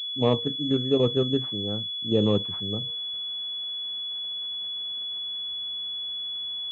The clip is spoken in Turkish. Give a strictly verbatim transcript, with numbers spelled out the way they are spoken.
mantıklı gözüyle bakabilirsin ya. Yeme açısından.